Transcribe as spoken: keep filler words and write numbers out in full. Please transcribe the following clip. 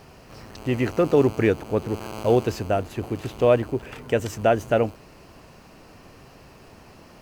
de vir tanto a Ouro Preto quanto a outra cidade do circuito histórico, que essas cidades estarão